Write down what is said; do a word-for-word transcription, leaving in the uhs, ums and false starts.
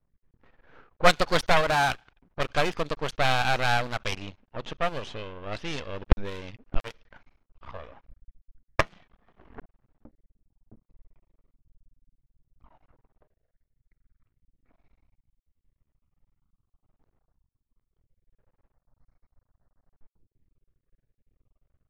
¿Cuánto cuesta ahora, por Cádiz, cuánto cuesta ahora una peli? ¿Ocho pavos o así? ¿O depende? A ver. Joder.